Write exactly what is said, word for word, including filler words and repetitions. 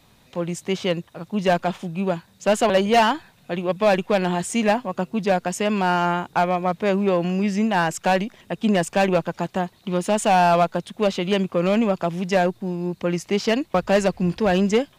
police station, akakuja akafugiwa. Sasa raia walikuwa walikuwa na hasira, wakakuja wakasema awape huyo mwizi na askari, lakini askari wakakataa. Ndivyo sasa wakachukua sheria mikononi, wakavuja huku police station, wakaweza kumtoa nje.